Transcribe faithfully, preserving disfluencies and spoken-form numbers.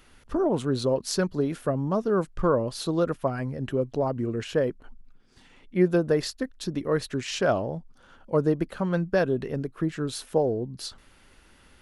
Pearls result simply from mother-of-pearl solidifying into a globular shape. Either they stick to the oyster's shell, or they become embedded in the creature's folds.